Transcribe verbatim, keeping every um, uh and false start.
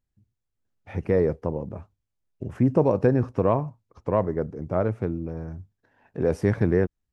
حكايه الطبق ده. وفي طبق تاني اختراع اختراع بجد، انت عارف ال- الاسياخ اللي هي